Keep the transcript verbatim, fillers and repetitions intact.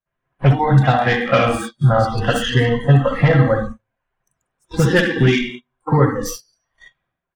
more topic of mouse and touchscreen input handling, specifically coordinates.